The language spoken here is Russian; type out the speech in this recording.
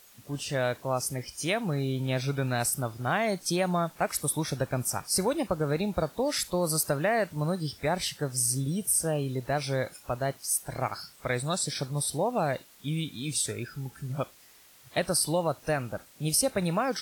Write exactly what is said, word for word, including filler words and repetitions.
Куча классных тем и неожиданная основная тема, так что слушай до конца. Сегодня поговорим про то, что заставляет многих пиарщиков злиться или даже впадать в страх. Произносишь одно слово и, и все, их мукнет. Это слово «тендер». Не все понимают,